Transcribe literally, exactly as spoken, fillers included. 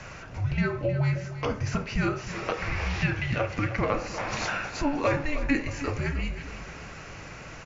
William always uh, disappears uh, immediately after class. So I think that is a very